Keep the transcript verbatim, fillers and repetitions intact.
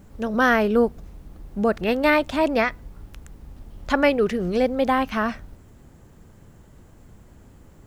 น้องไมล์ลูกบทง่ายๆแค่เนี้ยทำไมหนูถึงเล่นไม่ได้คะ